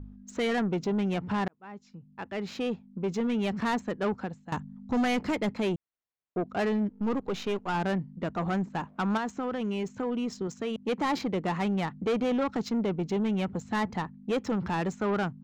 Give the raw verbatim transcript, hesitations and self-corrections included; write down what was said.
sai ran bijimin ya fara ɓaci. A ƙarshe bijimin ya kasa ɗaukarsa kuma ya kaɗa kai ƙoƙarin murƙushe ƙwaron da ƙahonsa, amma sauran ya yi sauri sosai ya tashi daga hanya daidai lokacin da bijimin ya fusata ya tunkari sauran